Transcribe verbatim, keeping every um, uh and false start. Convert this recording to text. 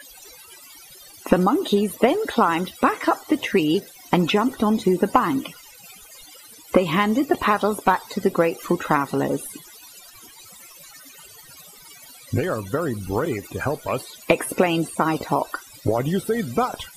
The monkeys then climbed back up the tree and jumped onto the bank. They handed the paddles back to the grateful travelers. "They are very brave to help us," explained Saitok. "Why do you say that?"